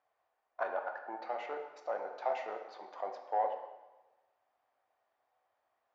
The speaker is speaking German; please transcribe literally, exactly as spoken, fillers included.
Eine Aktentasche ist eine Tasche zum Transport